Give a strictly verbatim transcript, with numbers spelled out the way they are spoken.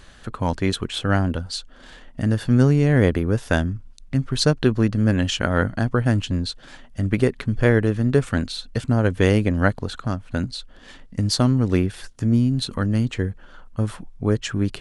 difficulties which surround us, and a familiarity with them imperceptibly diminish our apprehensions and beget comparative indifference, if not a vague and reckless confidence, in some relief, the means or nature of which we